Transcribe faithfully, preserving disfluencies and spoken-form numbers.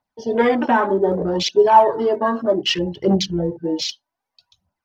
There are known family members without the above-mentioned interlopers.